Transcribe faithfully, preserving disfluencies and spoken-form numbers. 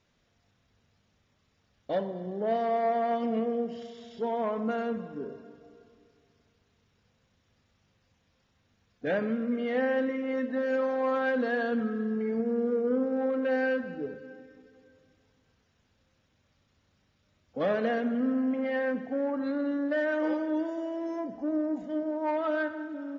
الله الصمد لم يلد ولم يولد ولم يكن له